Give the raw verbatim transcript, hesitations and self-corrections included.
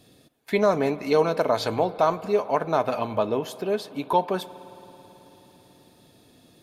Finalment hi ha una terrassa molt àmplia ornada amb balustres i copes.